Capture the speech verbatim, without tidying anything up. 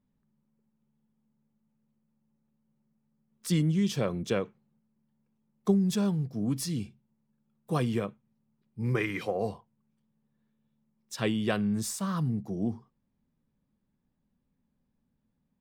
戰於長勺，公將鼓之，貴曰：未可。齊人三鼓。